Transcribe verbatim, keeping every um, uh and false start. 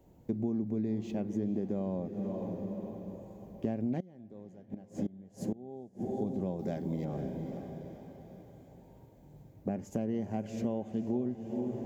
بلبل شب زنده دار، گر نیندازد نسیم صبح خود را در میان. بر سر هر شاخ گل